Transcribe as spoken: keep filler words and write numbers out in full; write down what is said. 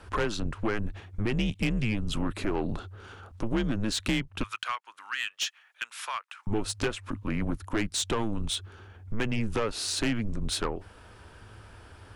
present when many Indians were killed. The women escaped to the top of the ridge and fought most desperately with great stones, many thus saving themselves.